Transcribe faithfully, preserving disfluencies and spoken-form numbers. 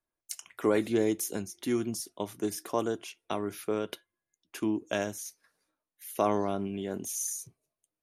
Graduates and students of this college are referred to as Faranians.